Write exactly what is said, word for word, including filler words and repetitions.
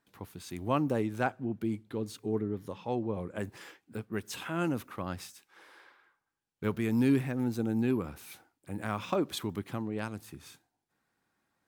prophecy. One day that will be God's order of the whole world. And the return of Christ, there'll be a new heavens and a new earth, and our hopes will become realities.